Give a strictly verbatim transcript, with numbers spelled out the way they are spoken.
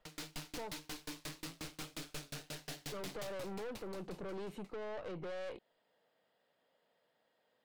È un autore molto molto prolifico ed è